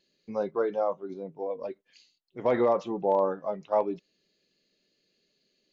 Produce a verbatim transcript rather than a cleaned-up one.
Like right now, for example, like if I go out to a bar, I'm probably